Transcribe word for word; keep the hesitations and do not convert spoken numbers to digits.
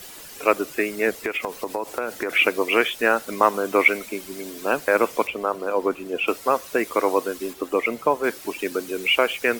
Tradycyjnie w pierwszą sobotę, pierwszego września, mamy dożynki gminne. Rozpoczynamy o godzinie szesnastej, korowodem wieńców dożynkowych, później będzie msza święta.